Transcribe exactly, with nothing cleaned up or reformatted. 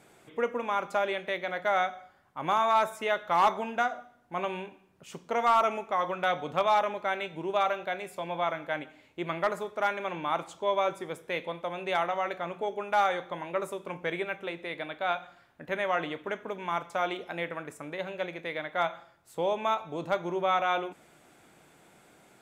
ఎప్పుడెప్పుడు మార్చాలి అంటే కనుక అమావాస్య కాకుండా మనం శుక్రవారము కాకుండా బుధవారము కానీ గురువారం కానీ సోమవారం కానీ ఈ మంగళసూత్రాన్ని మనం మార్చుకోవాల్సి వస్తే కొంతమంది ఆడవాళ్ళకి అనుకోకుండా ఆ యొక్క మంగళసూత్రం పెరిగినట్లయితే కనుక వెంటనే వాళ్ళు ఎప్పుడెప్పుడు మార్చాలి అనేటువంటి సందేహం కలిగితే కనుక సోమ బుధ గురువారాలు